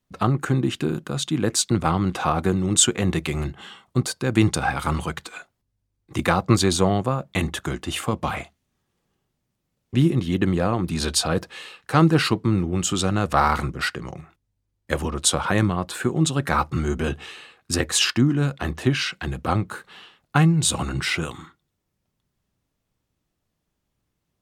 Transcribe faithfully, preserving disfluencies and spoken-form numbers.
ankündigte, dass die letzten warmen Tage nun zu Ende gingen und der Winter heranrückte. Die Gartensaison war endgültig vorbei. Wie in jedem Jahr um diese Zeit kam der Schuppen nun zu seiner wahren Bestimmung. Er wurde zur Heimat für unsere Gartenmöbel: sechs Stühle, ein Tisch, eine Bank, ein Sonnenschirm.